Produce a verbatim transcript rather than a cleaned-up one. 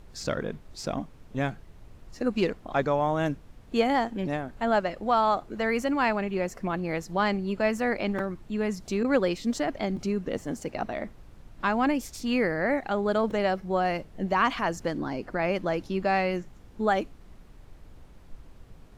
started. So, yeah. So beautiful. I go all in. Yeah. Yeah. I love it. Well, the reason why I wanted you guys to come on here is, one, you guys are in, you guys do relationship and do business together. I want to hear a little bit of what that has been like, right? Like you guys, like,